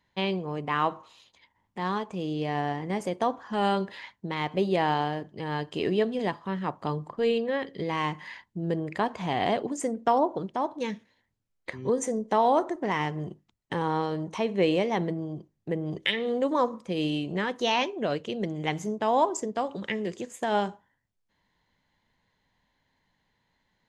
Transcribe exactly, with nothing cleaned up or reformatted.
ngồi đọc. Đó, thì, ờ, nó sẽ tốt hơn. Mà bây giờ, ờ, kiểu, giống như là, khoa học còn khuyên á là mình có thể uống sinh tố cũng tốt nha. Ừm. Uống sinh tố tức là, ờ, thay vì á là mình mình ăn, đúng hông? Thì nó chán rồi cái mình làm sinh tố, sinh tố cũng ăn được chất xơ.